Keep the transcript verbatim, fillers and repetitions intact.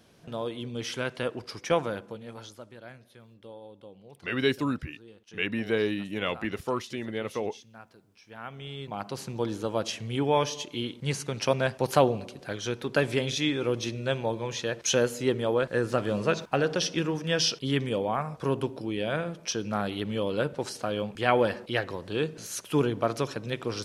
No i myślę te uczuciowe, ponieważ zabierając ją do domu... Maybe they three-peat. Maybe they, you know, be the first team in the N F L. Nad drzwiami ma to symbolizować miłość i nieskończone pocałunki. Także tutaj więzi rodzinne mogą się przez jemiołę zawiązać, ale też i również jemioła produkuje, czy na jemiole powstają białe jagody, z których bardzo chętnie korzystają